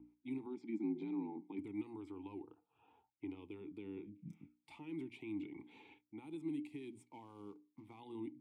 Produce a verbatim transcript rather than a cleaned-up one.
universities in general, like their numbers are lower. You know, their their times are changing. Not as many kids are valuing